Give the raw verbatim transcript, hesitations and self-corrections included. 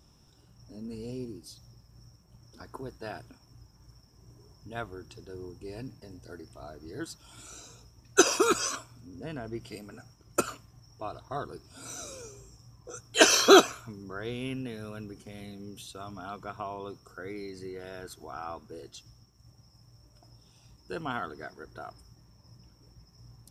in the eighties. I quit that. Never to do again in thirty-five years. Then I became an bought a Harley. Brand new, and became some alcoholic, crazy ass wild bitch. Then my Harley got ripped off.